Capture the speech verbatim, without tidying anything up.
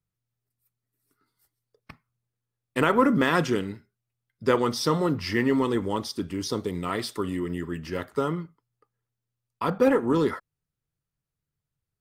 And I would imagine that when someone genuinely wants to do something nice for you and you reject them, I bet it really hurts.